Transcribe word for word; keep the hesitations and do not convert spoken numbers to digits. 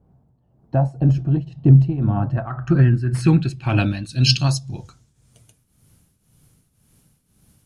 Das entspricht dem Thema der aktuellen Sitzung des Parlaments in Straßburg.